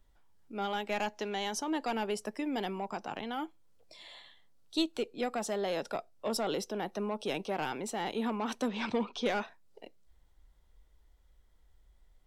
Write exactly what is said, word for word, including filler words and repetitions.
Me ollaan kerätty meidän somekanavista kymmenen mokatarinaa. Kiitti jokaiselle, jotka osallistuivat näiden mokien keräämiseen. Ihan mahtavia mokia.